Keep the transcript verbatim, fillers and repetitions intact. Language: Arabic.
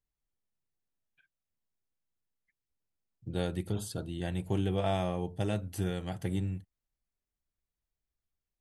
ده دي قصة دي، يعني كل بقى بلد محتاجين.